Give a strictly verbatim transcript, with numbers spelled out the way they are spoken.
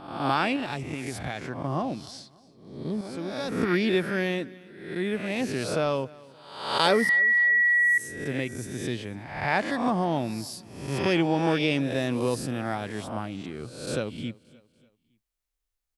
Mine, I think, is Patrick Mahomes. So we got three different, three different answers. So I was to make this decision. Patrick Mahomes played in one more game than Wilson and Rodgers, mind you. So keep